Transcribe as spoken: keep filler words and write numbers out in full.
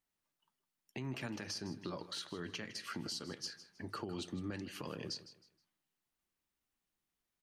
Incandescent blocks were ejected from the summit and caused many fires.